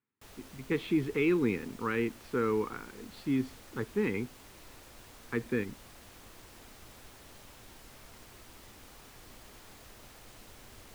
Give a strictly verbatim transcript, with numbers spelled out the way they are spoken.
because she's alien, right? So uh, she's, I think, I think.